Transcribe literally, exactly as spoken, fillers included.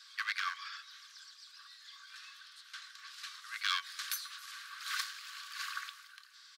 Here we go. Here we go.